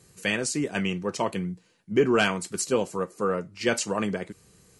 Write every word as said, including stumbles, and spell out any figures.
fantasy. I mean, we're talking mid-rounds, but still for a, for a Jets running back